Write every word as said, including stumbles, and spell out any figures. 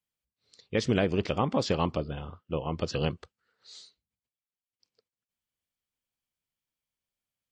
יש מילה עברית לרמפה או שרמפה זה, לא, רמפה זה רמפ.